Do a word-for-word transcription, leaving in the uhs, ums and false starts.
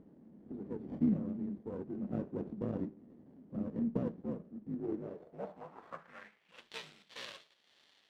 because it has a key on the inside in a high flex body. Uh, inside flux would be really nice.